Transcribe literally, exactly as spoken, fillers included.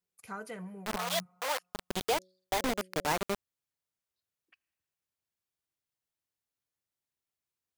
调整目光。